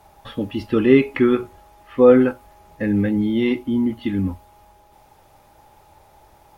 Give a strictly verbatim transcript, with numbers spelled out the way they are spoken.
Son pistolet que, folle, elle maniait inutilement.